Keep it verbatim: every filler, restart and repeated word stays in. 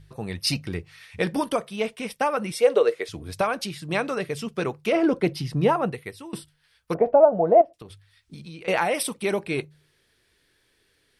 con el chicle. El punto aquí es que estaban diciendo de Jesús, estaban chismeando de Jesús, pero ¿qué es lo que chismeaban de Jesús? ¿Por qué estaban molestos? Y, y a eso quiero que